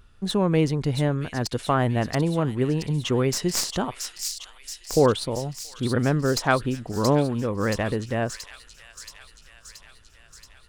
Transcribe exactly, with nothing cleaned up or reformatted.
So amazing to him as to find that anyone really enjoys his stuff. Poor soul, he remembers how he groaned over it at his desk.